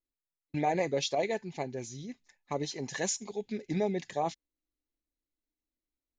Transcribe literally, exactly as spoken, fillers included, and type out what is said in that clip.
In meiner übersteigerten Fantasie habe ich Interessengruppen immer mit Graf